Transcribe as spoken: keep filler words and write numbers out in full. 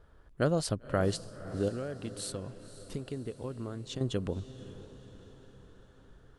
Rather surprised, the lawyer did so, thinking the old man changeable.